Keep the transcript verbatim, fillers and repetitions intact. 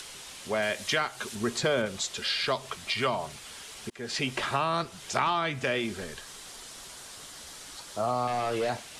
where Jack returns to shock John because he can't die, David. Oh, uh, yeah.